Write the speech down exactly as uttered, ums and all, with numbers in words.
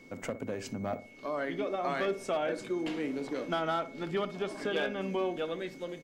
of trepidation about. All right, you got that on right. both sides. That's cool with me. Let's go. No, no. Do you want to just sit yeah. in and we'll? Yeah, let me let me.